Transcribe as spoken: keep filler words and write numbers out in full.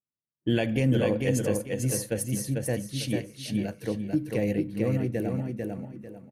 La genro estas disvastigita ĉie en la tropikaj regionoj de la mondo.